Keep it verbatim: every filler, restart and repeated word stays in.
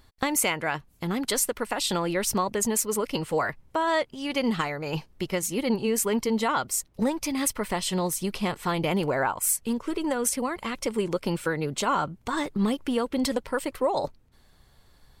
I'm Sandra, and I'm just the professional your small business was looking for. But you didn't hire me because you didn't use LinkedIn Jobs. LinkedIn has professionals you can't find anywhere else, including those who aren't actively looking for a new job, but might be open to the perfect role.